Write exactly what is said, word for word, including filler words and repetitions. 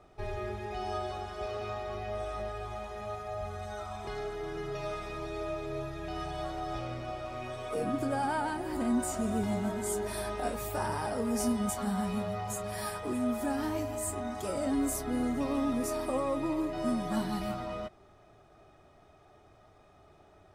In blood and tears, a thousand times we rise against, we'll always hold the line.